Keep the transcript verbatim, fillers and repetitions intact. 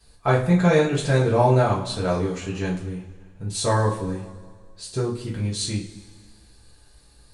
I think I understand it all now, said Alyosha gently and sorrowfully, still keeping his seat.